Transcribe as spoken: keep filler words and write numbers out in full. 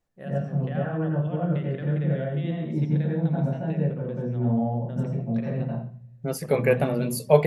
Era como que, ah, bueno, todo lo que creo que le va bien, y sí preguntan bastante, pero pues no, no se concreta. No se concretan los eventos. Ok,